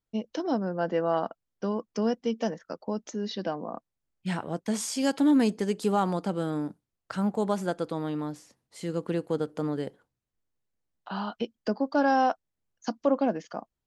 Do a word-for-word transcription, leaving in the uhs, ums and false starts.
え、トマムまでは、どうどうやって行ったんですか？交通手段は。いや、私がトマム行った時はもう多分観光バスだったと思います。修学旅行だったので。あー、え、どこから、札幌からですか？